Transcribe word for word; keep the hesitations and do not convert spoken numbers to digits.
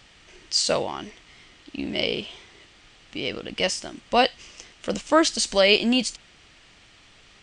so on. You may be able to guess them. But for the first display, it needs